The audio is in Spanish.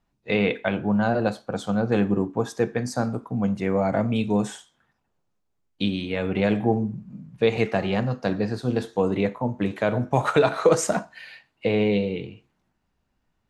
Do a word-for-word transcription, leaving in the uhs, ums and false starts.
eh, alguna de las personas del grupo esté pensando como en llevar amigos y habría algún vegetariano, tal vez eso les podría complicar un poco la cosa. Eh,